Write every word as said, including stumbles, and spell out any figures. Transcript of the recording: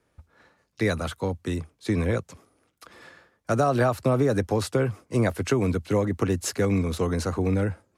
ledarskap i synnerhet. Jag hade aldrig haft några vd-poster, inga förtroendeuppdrag i politiska ungdomsorganisationer,